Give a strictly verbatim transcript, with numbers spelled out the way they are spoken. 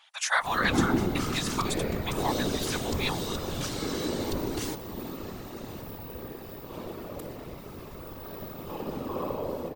The traveler entered in his host before a simple meal.